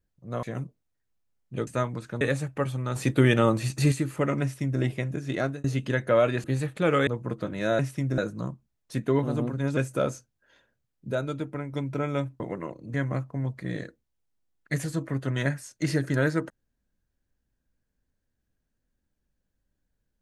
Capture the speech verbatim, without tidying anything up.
una opción. Lo que estaban buscando. Esas personas sí tuvieron, sí, sí, sí fueron este, inteligentes y antes de siquiera acabar, ya es claro, hay oportunidades distintas, ¿no? Si tú buscas Ujú. oportunidades, estás dándote para encontrarlas. Pero bueno, ya más como que estas oportunidades, y si al final esa